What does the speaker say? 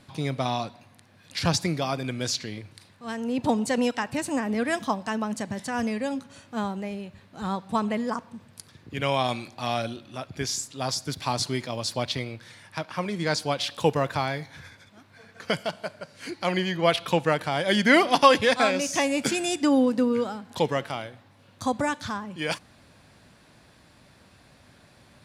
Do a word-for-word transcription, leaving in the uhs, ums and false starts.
talking about trusting God in the mystery วันนี้ผมจะมีโอกาสเทศนาในเรื่องของการวางใจพระเจ้าในเรื่องในความลึกลับ You know um uh this last this past week I was watching how many of you guys watch Cobra Kai How many of you watch Cobra Kai Oh you do Oh yes มีใครในที่นี้ดูดู Cobra Kai Cobra Kai Yeah